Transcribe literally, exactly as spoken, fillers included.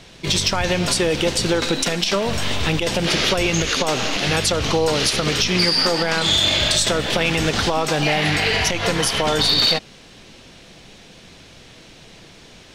We just try them to get to their potential and get them to play in the club, and that's our goal, is from a junior program to start playing in the club and then take them as far as we can.